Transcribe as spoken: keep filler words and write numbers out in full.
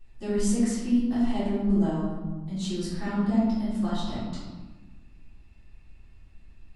There were six feet of headroom below, and she was crown-decked and flush-decked.